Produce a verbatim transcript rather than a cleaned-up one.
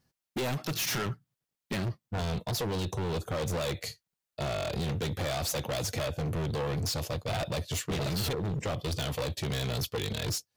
Yeah, that's true. Yeah. Um, also really cool with cards like, uh, you know, big payoffs like Razaketh and Broodlord and stuff like that. Like, just really, yeah. drop those down for like two mana, that's pretty nice.